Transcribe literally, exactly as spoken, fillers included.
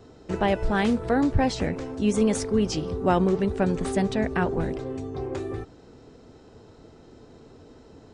by applying firm pressure using a squeegee while moving from the center outward.